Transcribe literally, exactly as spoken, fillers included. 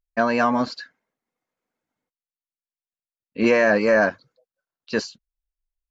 Ellie almost. Yeah, yeah. Just